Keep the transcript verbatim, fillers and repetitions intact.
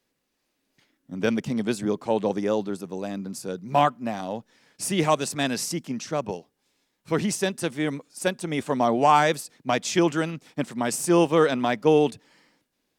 And then the king of Israel called all the elders of the land and said, "Mark now, see how this man is seeking trouble. For he sent to, him, sent to me for my wives, my children, and for my silver and my gold.